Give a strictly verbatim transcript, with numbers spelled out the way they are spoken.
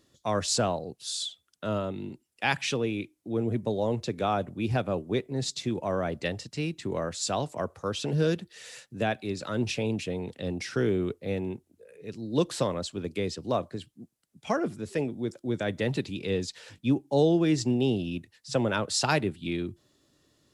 ourselves. Um, actually, when we belong to God, we have a witness to our identity, to ourself, our personhood that is unchanging and true. And it looks on us with a gaze of love, because part of the thing with, with identity is you always need someone outside of you